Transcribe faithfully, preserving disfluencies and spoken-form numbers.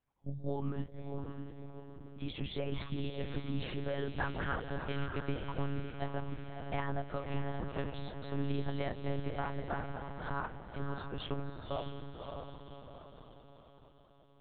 Rumme. De socialske visuelle sammenhænge gennem bevæggrunden er der på enoghalvfems, som vi har lært at vi alle sammen har en inspiration om.